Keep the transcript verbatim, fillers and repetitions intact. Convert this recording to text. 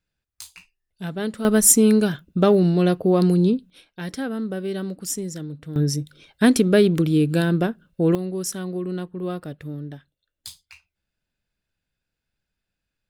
Abantu abasinga bawummula ku Wamunyi ate abamu babeera mu kusinza Mutonzi anti Bayibuli egamba olongoosanga olunaku lwa Katonda.